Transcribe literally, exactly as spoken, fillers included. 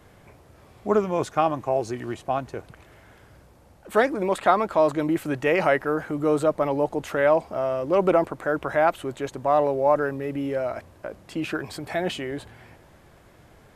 What are the most common calls that you respond to? Frankly, the most common call is going to be for the day hiker who goes up on a local trail, uh, a little bit unprepared perhaps, with just a bottle of water and maybe uh, a t-shirt and some tennis shoes.